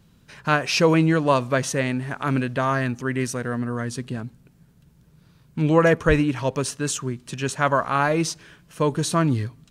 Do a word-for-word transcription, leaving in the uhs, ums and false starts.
Uh, showing your love by saying, I'm going to die and three days later I'm going to rise again. And Lord, I pray that you'd help us this week to just have our eyes focused on you.